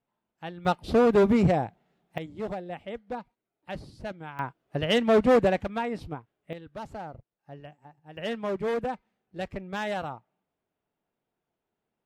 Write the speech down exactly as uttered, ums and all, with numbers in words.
المقصود بها أيها الأحبة السمع. العين موجودة لكن ما يسمع. البصر، العين موجودة لكن ما يرى.